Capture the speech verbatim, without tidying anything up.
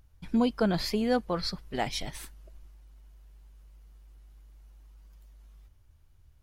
Es muy conocido por sus playas.